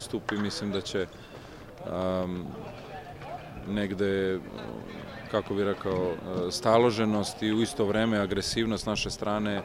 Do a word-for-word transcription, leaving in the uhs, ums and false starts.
stupi, mislim da će um, negde, kako bih rekao, staloženost i u isto vreme agresivnost naše strane